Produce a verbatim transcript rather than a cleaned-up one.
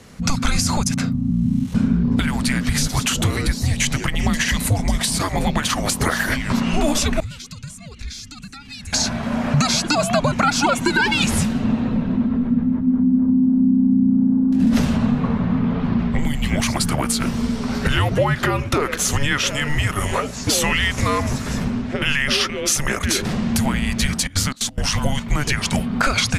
Что происходит? Люди описывают, что видят нечто, принимающее форму их самого большого страха. Боже мой, что ты смотришь? Что ты там видишь? Да что с тобой? Прошу, остановись! Мы не можем оставаться. Любой контакт с внешним миром сулит нам лишь смерть. Твои дети заслуживают надежду. Каждый